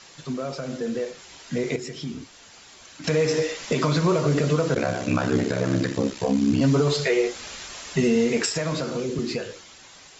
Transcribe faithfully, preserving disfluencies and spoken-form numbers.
acostumbrados a entender eh, ese giro. Tres, el Consejo de la Judicatura Federal, mayoritariamente con, con miembros eh, eh, externos al Poder Judicial.